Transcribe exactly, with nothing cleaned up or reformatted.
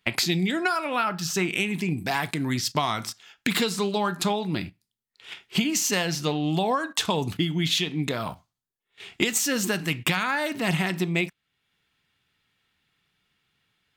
And you're not allowed to say anything back in response because the Lord told me. He says the Lord told me we shouldn't go. It says that the guy that had to make